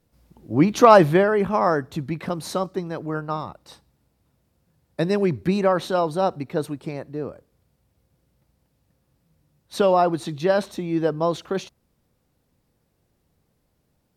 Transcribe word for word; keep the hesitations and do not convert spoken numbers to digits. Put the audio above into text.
We try very hard to become something that we're not. And then we beat ourselves up because we can't do it. So I would suggest to you that most Christians